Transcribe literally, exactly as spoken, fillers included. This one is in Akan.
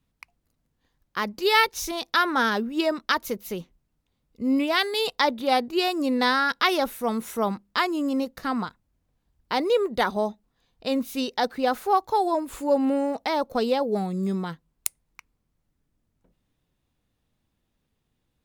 Adeɛ akye ama wiem atete. Nnua ne aduradeɛ nyinaa ayɛ frɔmfrɔm anyinyin kama. Anim da hɔ, enti akuafoɔ kɔ wɔn mfuo mu rekɔyɛ wɔn nnwuma.